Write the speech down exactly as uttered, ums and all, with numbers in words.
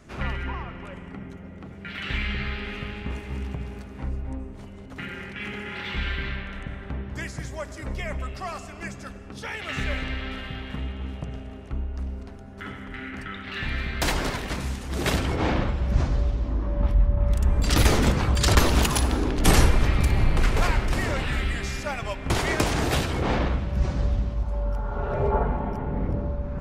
This is what you get for crossing Mister Jameson!